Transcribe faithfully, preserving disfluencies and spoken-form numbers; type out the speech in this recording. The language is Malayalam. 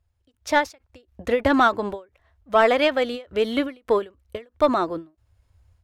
ഇച്ഛാശക്തി ദൃഢമാകുമ്പോൾ വളരെ വലിയ വെല്ലുവിളി പോലും എളുപ്പമാകുന്നു.